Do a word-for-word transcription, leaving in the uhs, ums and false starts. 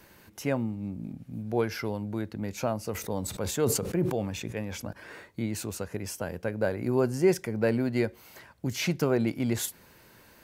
тем больше он будет иметь шансов, что он спасется при помощи, конечно, Иисуса Христа и так далее. И вот здесь, когда люди учитывали или